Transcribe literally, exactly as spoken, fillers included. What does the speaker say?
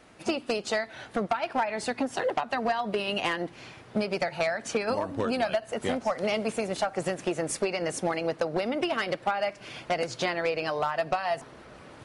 feature for bike riders who are concerned about their well-being and maybe their hair too. More important, you know, that's it's yes. important. N B C's Michelle Kaczynski's in Sweden this morning with the women behind a product that is generating a lot of buzz.